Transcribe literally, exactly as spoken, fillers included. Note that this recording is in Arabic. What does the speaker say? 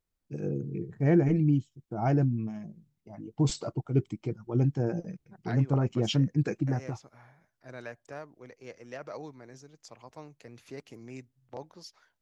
آه، خيال علمي في عالم آه، يعني بوست ابوكاليبتيك كده، ولا انت ولا انت ايوه رايك ايه؟ بص، عشان انت اكيد هي لعبتها. ص- انا لعبتها، ولا- هي اللعبه اول ما نزلت صراحه كان فيها كميه باجز